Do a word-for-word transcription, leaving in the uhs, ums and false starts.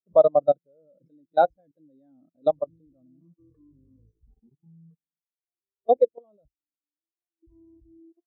போகிற மாதிரி தான் இருக்குது. நீ கிளாஸ் எடுத்துன்னு வையன், எல்லாம் படிச்சுக்கிறாங்க. ஓகே போகலாம்ல.